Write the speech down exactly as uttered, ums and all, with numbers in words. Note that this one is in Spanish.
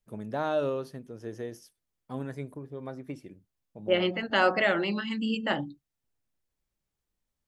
recomendados, entonces es aún así incluso más difícil. ¿Te has Como, intentado crear una imagen digital?